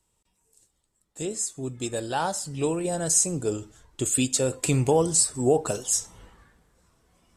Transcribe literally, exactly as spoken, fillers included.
This would be the last Gloriana single to feature Kimball's vocals.